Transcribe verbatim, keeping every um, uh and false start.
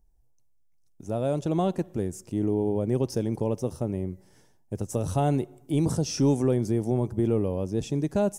זה הרעיון של המרקט פלייס, כאילו אני רוצה למכור לצרכנים, את הצרכן, אם חשוב לו אם זה יבוא מקביל או לא, אז יש אינדיקציה.